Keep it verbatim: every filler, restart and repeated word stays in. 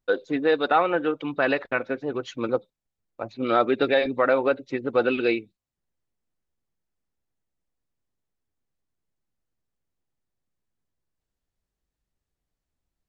चीजें बताओ ना जो तुम पहले करते थे कुछ मतलब। अच्छा, अभी तो क्या है कि बड़े हो गए तो चीजें बदल गई।